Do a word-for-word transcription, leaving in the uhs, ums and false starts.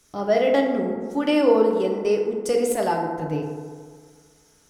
ಅವೆರಡನ್ನೂ ಫುಡೇಒಲ್ ಎಂದೇ ಉಚ್ಚರಿಸಲಾಗುತ್ತದೆ.